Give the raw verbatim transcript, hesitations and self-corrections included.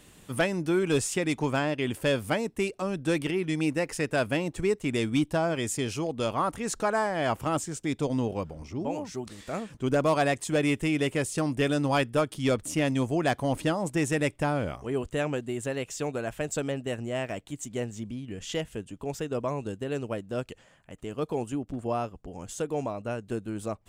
vingt-deux, le ciel est couvert, il fait vingt et un degrés, l'humidex est à vingt-huit, il est huit heures et c'est jour de rentrée scolaire. Francis Letourneau, bonjour. Bonjour, Gaëtan. Tout d'abord, à l'actualité, il est question de Dylan White Duck qui obtient à nouveau la confiance des électeurs. Oui, au terme des élections de la fin de semaine dernière à Kitigan-Zibi, le chef du conseil de bande Dylan White Duck a été reconduit au pouvoir pour un second mandat de deux ans.